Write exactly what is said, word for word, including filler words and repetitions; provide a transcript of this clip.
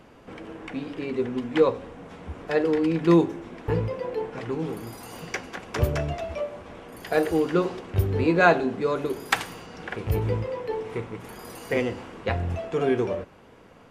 P A W Pyo, L O E Lo, Lo, L O Lo, Mega Lo Pyo Lo. Pen, yeah, to do it over.